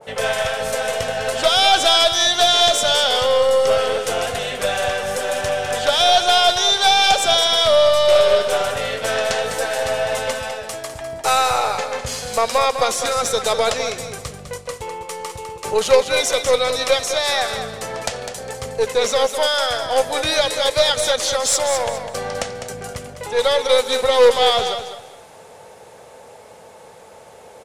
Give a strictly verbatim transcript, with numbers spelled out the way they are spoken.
Maman Patience Dabani, aujourd'hui c'est ton anniversaire et tes enfants ont voulu à travers cette chanson te rendre un vibrant hommage.